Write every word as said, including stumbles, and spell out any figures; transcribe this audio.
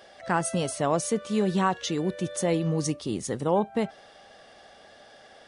Kasnije se osetio jači uticaj muzike iz Evrope,